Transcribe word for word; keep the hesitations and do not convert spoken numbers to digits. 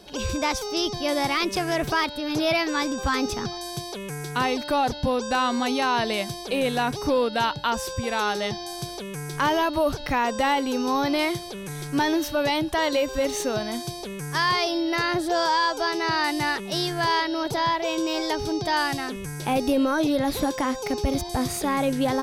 Da spicchio d'arancia per farti venire il mal di pancia. Ha il corpo da maiale e la coda a spirale. Ha la bocca da limone, ma non spaventa le persone. Ha il naso a banana e va a nuotare nella fontana. È di emoji la sua cacca per spassare via la